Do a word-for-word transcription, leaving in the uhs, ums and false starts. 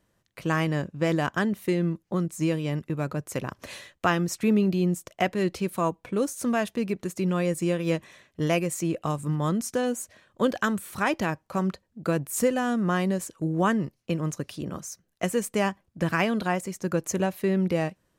kleine Welle an Filmen und Serien über Godzilla. Beim Streamingdienst Apple T V Plus zum Beispiel gibt es die neue Serie Legacy of Monsters und am Freitag kommt Godzilla Minus One in unsere Kinos. Es ist der dreiunddreißigste Godzilla-Film, der